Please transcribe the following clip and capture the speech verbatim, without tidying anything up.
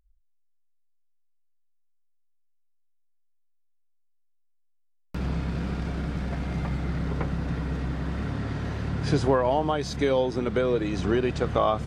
This is where all my skills and abilities really took off.